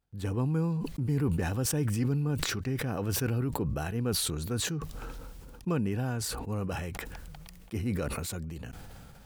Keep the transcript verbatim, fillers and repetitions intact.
जब म मेरो व्यावसायिक जीवनमा छुटेका अवसरहरूको बारेमा सोच्दछु, म निराश हुन बाहेक केही गर्न सक्दिनँ।